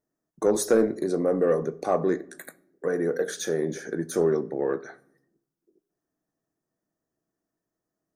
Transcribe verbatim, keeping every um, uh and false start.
Goldstein is a member of the Public Radio Exchange editorial board.